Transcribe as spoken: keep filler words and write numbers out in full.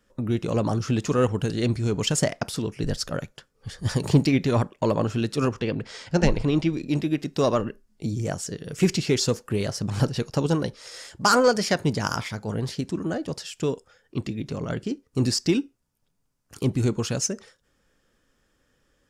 ইন্টিগ্রিটিওয়ালা মানুষ হলে চোরের ভোটে যে এমপি হয়ে বসে আছে, অ্যাবসোলুটলি দ্যাটস কারেক্ট। ইন্টিগ্রিটিওয়ালা মানুষ হলে চোরের ভোটে কেমনি, এখন দেখেন এখানে ইন্টিগ্রিটি তো আবার ইয়ে আছে, ফিফটি শেডস অফ গ্রে আছে বাংলাদেশের, কথা বোঝেন নাই? বাংলাদেশে আপনি যা আশা করেন সেই তুলনায় যথেষ্ট ইন্টিগ্রিটিওয়ালা আর কি, কিন্তু স্টিল এমপি হয়ে বসে আছে।